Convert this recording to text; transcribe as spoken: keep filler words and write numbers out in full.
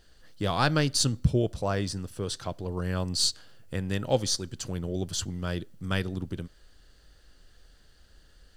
Yeah, I made some poor plays in the first couple of rounds, and then obviously between all of us, we made made a little bit of...